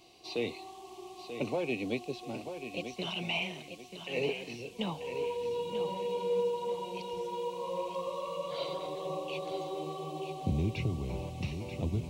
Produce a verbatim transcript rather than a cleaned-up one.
See. See. And where did you meet this man? Where did you it's meet not this a man. man. It's not a man. Is it? No. No. It's... It's... Nutriwave. A whip